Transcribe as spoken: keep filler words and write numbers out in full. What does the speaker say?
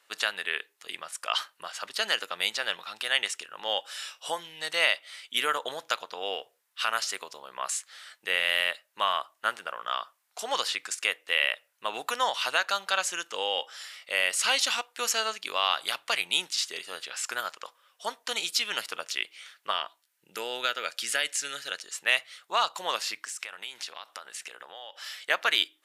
ブチャンネルといいますか、まあサブチャンネルとかメインチャンネルも関係ないんですけれども、本音でいろいろ思ったことを話していこうと思います。で、まあなんて言うんだろうな、コモド シックスケー って、まあ、僕の肌感からすると、えー、最初発表された時はやっぱり認知している人たちが少なかったと。本当に一部の人たち、まあ動画とか機材通の人たちですねはコモド シックスケー の認知はあったんですけれども、やっぱり